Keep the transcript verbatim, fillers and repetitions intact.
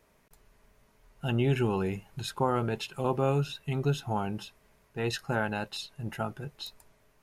Unusually, the score omits oboes, English horns, bass clarinets, and trumpets.